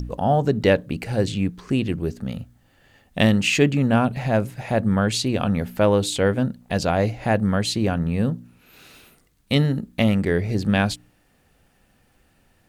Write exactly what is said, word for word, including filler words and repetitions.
all the debt because you pleaded with me. And should you not have had mercy on your fellow servant, as I had mercy on you?" In anger his master